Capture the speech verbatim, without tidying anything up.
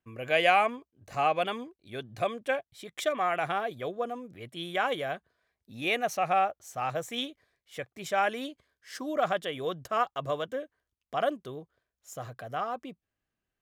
मृगयां धावनं युद्धं च शिक्षमाणः यौवनं व्यतीयाय, येन सः साहसी, शक्तिशाली, शूरः च योद्धा अभवत्, परन्तु सः कदापि